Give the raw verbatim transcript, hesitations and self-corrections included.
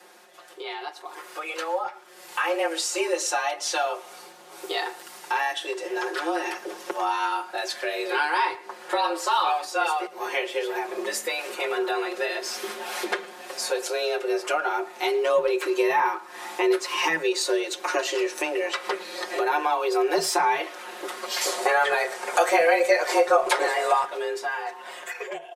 Yeah, that's why. But you know what? I never see this side, so... Yeah. I actually did not know that. Wow, that's crazy. All right. Problem solved. Problem solved. Well, here's, here's what happened. This thing came undone like this. So it's leaning up against the doorknob, and nobody could get out. And it's heavy, so it crushes your fingers. But I'm always on this side, and I'm like, okay, ready, okay, go. And I lock them inside.